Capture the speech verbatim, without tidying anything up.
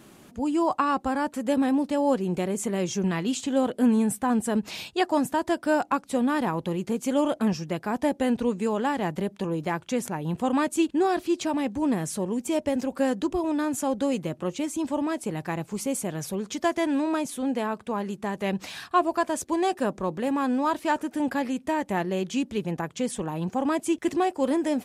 Puiu a apărat de mai multe ori interesele jurnaliștilor în instanță. Ea constată că acționarea autorităților în judecată pentru violarea dreptului de acces la informații nu ar fi cea mai bună soluție, pentru că după un an sau doi de proces, informațiile care fuseseră solicitate nu mai sunt de actualitate. Avocata spune că problema nu ar fi atât în calitatea legii privind accesul la informații, cât mai curând în